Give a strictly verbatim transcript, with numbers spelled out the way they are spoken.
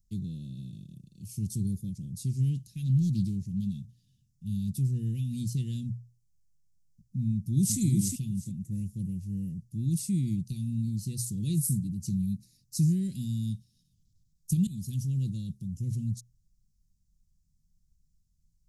这个是罪魁祸首。其实他的目的就是什么呢？啊、呃，就是让一些人，嗯，不去上本科，或者是不去当一些所谓自己的精英。其实，啊、呃，咱们以前说这个本科生。